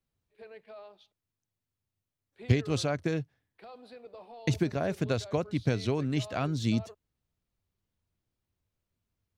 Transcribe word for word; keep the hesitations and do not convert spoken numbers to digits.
Petrus sagte, ich begreife, dass Gott die Person nicht ansieht,